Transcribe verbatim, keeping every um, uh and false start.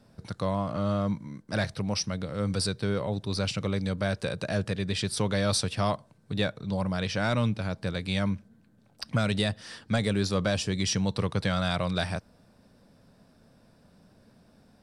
a elektromos meg önvezető autózásnak a legnagyobb elterjedését szolgálja az, hogyha ugye normális áron, tehát tényleg ilyen, már ugye megelőzve a belső égésű motorokat olyan áron lehet